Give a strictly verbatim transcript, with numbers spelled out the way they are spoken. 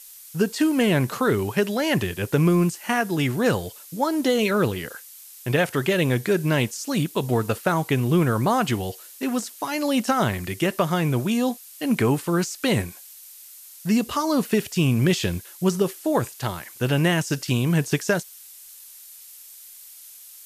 The two-man crew had landed at the moon's Hadley Rill one day earlier, and after getting a good night's sleep aboard the Falcon lunar module, it was finally time to get behind the wheel and go for a spin. The Apollo fifteen mission was the fourth time that a NASA team had successfully